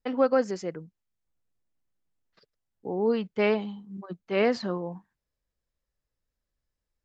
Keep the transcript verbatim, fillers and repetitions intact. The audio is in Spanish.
El juego es de cero. Uy, te, muy teso.